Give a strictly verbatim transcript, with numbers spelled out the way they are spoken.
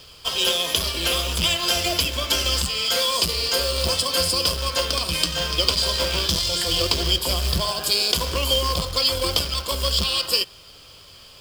So you do it and party. Couple more buckle, you and a couple shorty.